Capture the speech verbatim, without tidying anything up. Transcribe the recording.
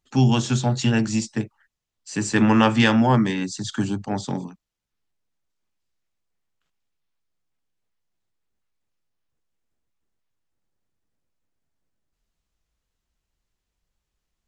pour se sentir exister. C'est, c'est mon avis à moi, mais c'est ce que je pense en vrai.